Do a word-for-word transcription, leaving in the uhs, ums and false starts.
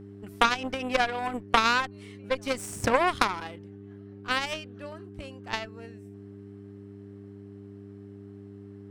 finding your own path, which is so hard. I don't think I was